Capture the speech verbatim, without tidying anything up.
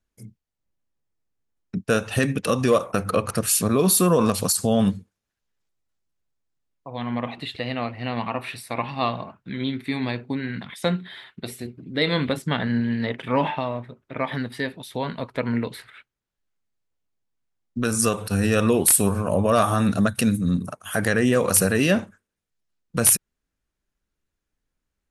انت تحب تقضي وقتك اكتر في الاقصر ولا في اسوان؟ هو انا ما روحتش لا هنا ولا هنا، ما اعرفش الصراحه مين فيهم هيكون احسن. بس دايما بسمع ان الراحه الراحه النفسيه في اسوان اكتر من الاقصر. بالظبط، هي الاقصر عباره عن اماكن حجريه واثريه بس.